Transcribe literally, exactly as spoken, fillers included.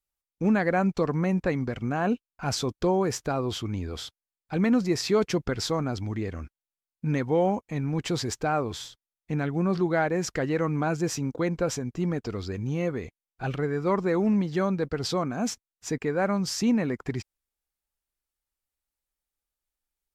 Una gran tormenta invernal azotó Estados Unidos. Al menos dieciocho personas murieron. Nevó en muchos estados. En algunos lugares cayeron más de cincuenta centímetros de nieve. Alrededor de un millón de personas se quedaron sin electricidad.